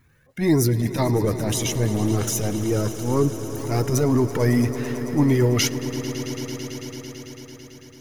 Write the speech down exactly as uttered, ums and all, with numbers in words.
pénzügyi támogatást is megvonnak Szerbiától, tehát az Európai Uniós